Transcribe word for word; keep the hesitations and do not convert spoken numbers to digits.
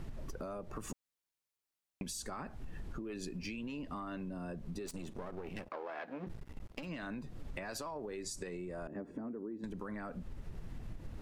uh, performer Scott, who is Genie on uh, Disney's Broadway hit Aladdin. And, as always, they uh, have found a reason to bring out